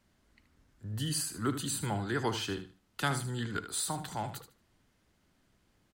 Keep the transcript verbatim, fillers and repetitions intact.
dix lotissement Les Rochers, quinze mille cent trente